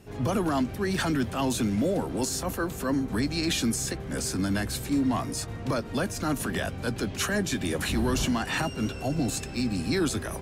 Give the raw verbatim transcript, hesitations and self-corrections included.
But around three hundred thousand more will suffer from radiation sickness in the next few months. But let's not forget that the tragedy of Hiroshima happened almost eighty years ago.